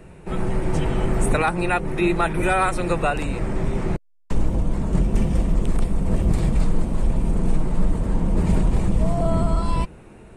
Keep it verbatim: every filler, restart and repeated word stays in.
Setelah nginap di Madura langsung ke Bali.